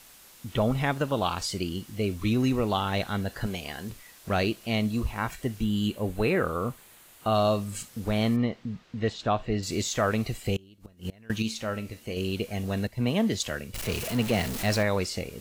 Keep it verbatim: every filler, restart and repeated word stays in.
don't have the velocity. They really rely on the command, right? And you have to be aware of when the stuff is, is starting to fade, when the energy is starting to fade, and when the command is starting to fade. And again, as I always say,